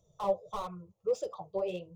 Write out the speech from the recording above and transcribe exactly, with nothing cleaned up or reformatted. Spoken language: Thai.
เอาความรู้สึกของตัวเอง